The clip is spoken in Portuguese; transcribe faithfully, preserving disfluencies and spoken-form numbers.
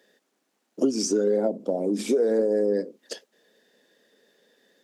Pois é, rapaz. É...